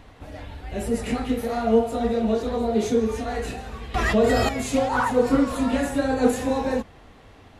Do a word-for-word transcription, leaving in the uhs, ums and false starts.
Es ist kackegal, Hauptsache wir haben heute noch mal eine schöne Zeit. Heute Abend schon unsere fünfzehn Gäste als Vorband.